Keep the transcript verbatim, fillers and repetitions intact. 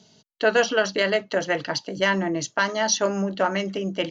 Todos los dialectos del castellano en España son mutuamente inteligibles.